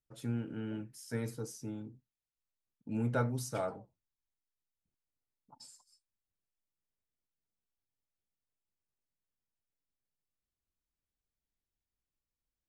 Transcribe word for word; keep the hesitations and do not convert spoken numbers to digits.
tinha um, um senso assim muito aguçado.